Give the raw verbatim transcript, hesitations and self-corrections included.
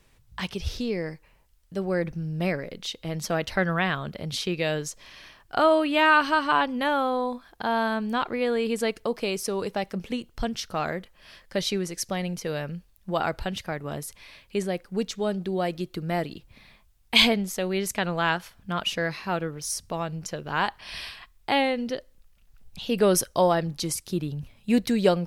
I could hear the word marriage. And so I turn around and she goes, oh yeah, haha, no, um, not really. He's like, okay, so if I complete punch card, because she was explaining to him what our punch card was, he's like, which one do I get to marry? And so we just kind of laugh, not sure how to respond to that. And he goes, oh, I'm just kidding. You're too young